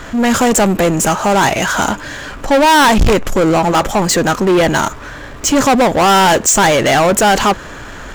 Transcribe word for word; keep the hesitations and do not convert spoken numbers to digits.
ไม่ค่อยจำเป็นสักเท่าไหร่ค่ะเพราะว่าเหตุผลรองรับของชุดนักเรียนอะที่เขาบอกว่าใส่แล้วจะท